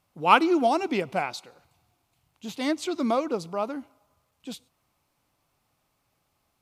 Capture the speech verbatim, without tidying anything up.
Why do you want to be a pastor? Just answer the motives, brother. Just